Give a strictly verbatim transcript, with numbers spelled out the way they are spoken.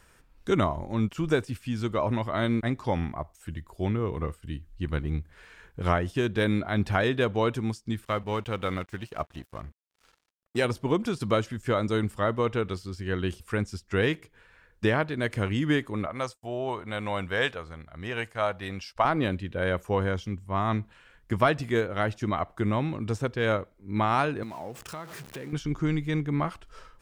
Genau, und zusätzlich fiel sogar auch noch ein Einkommen ab für die Krone oder für die jeweiligen Reiche, denn einen Teil der Beute mussten die Freibeuter dann natürlich abliefern. Ja, das berühmteste Beispiel für einen solchen Freibeuter, das ist sicherlich Francis Drake. Der hat in der Karibik und anderswo in der neuen Welt, also in Amerika, den Spaniern, die da ja vorherrschend waren, gewaltige Reichtümer abgenommen. Und das hat er mal im Auftrag der englischen Königin gemacht.